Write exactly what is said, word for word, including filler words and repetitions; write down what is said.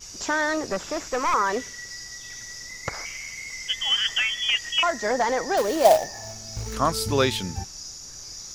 turn the system on larger than it really is. Constellation.